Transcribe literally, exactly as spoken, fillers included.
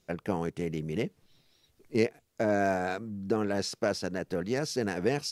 Balkans ont été éliminés. Et euh, dans l'espace anatolien, c'est l'inverse.